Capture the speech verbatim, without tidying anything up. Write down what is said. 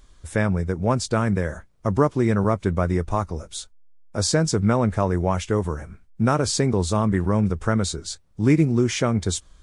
A family that once dined there, abruptly interrupted by the apocalypse. A sense of melancholy washed over him. Not a single zombie roamed the premises, leading Lu Sheng to